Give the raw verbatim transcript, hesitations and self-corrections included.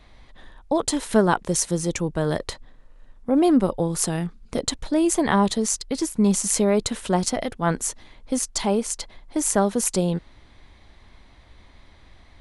or to fill up this visitor billet. Remember also that to please an artist it is necessary to flatter at once his taste, his self-esteem,